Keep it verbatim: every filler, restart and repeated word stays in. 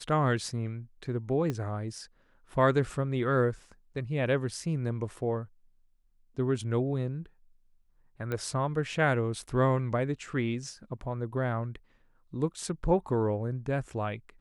Stars seemed, to the boy's eyes, farther from the earth than he had ever seen them before. There was no wind, and the somber shadows thrown by the trees upon the ground looked sepulchral and deathlike